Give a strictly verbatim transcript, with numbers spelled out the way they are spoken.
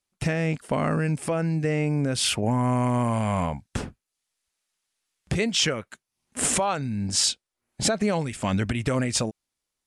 tank foreign funding the swamp. Pinchuk funds. He's not the only funder, but he donates a